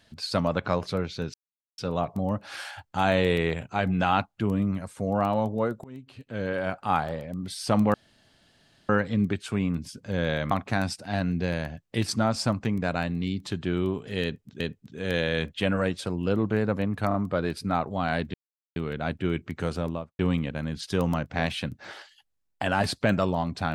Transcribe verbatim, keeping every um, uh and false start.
some other cultures it's a lot more. I I'm not doing a four-hour work week. Uh, I am somewhere in between uh, podcast, and uh, it's not something that I need to do. It it uh, generates a little bit of income, but it's not why I do it. I do it because I love doing it, and it's still my passion. And I spent a long time